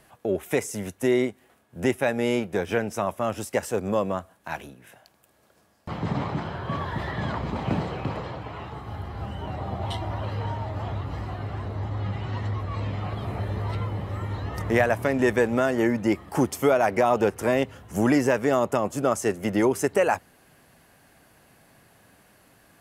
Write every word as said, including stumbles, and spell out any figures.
aux festivités des familles de jeunes enfants jusqu'à ce moment arrive. Et à la fin de l'événement, il y a eu des coups de feu à la gare de train. Vous les avez entendus dans cette vidéo. C'était la